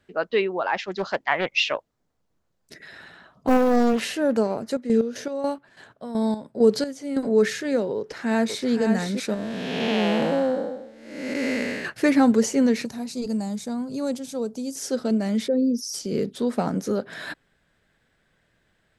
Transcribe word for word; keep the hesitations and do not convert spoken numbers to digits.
这个对于我来说就很难忍受。哦，是的，就比如说，嗯，我最近我室友他是一个男生，非常不幸的是他是一个男生，因为这是我第一次和男生一起租房子。